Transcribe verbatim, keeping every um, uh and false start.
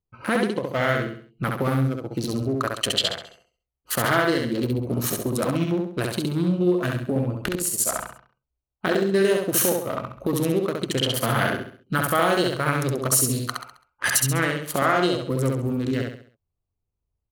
hadi kwa fahali na kuanza kukizunguka kichwa chake. Fahali alijaribu kumfukuza mbu, lakini mbu alikuwa mwepesi sana. Aliendelea kufoka kuzunguka kichwa cha fahali na fahali akaanza kukasirika. Hatimaye fahali hakuweza kuvumilia